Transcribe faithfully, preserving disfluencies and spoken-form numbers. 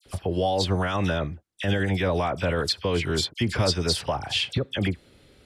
the walls around them, and they're going to get a lot better exposures because of this flash. Yep. And be-